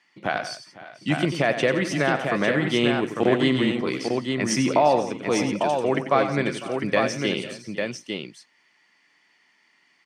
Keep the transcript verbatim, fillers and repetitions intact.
Pass. You can catch every snap from every game with full game replays and see all of the plays in just forty-five minutes with condensed games.